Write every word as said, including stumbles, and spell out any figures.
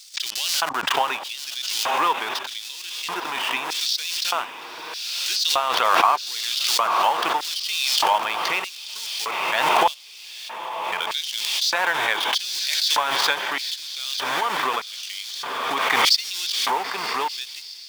to one hundred twenty individual drill bits can be loaded into the machine at the same time. This allows our operators to run multiple machines while maintaining throughput and quality. In addition, Saturn has two Exelon Century two thousand one drilling machines with continuous broken drill bit